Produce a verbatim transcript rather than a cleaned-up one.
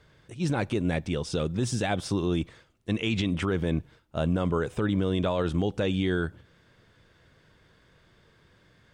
He's not getting that deal. So this is absolutely an agent-driven uh, number at thirty million dollars, multi-year.